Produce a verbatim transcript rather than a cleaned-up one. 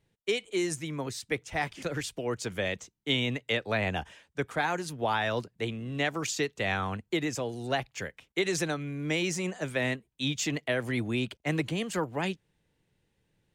It is the most spectacular sports event in Atlanta. The crowd is wild. They never sit down. It is electric. It is an amazing event each and every week, and the games are right